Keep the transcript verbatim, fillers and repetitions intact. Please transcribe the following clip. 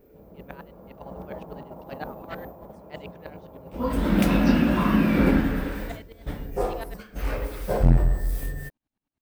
in Madden if all the players really didn't play that hard and they couldn't actually do it. And then,